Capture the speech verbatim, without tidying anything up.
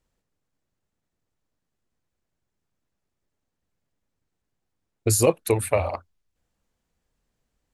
بالظبط. ف